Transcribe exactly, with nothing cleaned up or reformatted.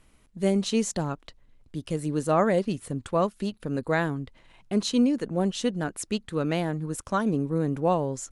Then she stopped, because he was already some twelve feet from the ground, and she knew that one should not speak to a man who was climbing ruined walls.